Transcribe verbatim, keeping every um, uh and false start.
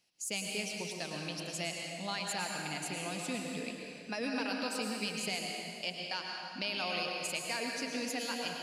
sen keskustelun, mistä se lain säätäminen silloin syntyi. Mä ymmärrän tosi hyvin sen, että meillä oli sekä yksityisellä että